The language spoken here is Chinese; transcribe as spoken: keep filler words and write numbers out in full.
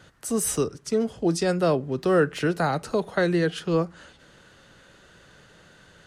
自此，京沪间的五对直达特快列车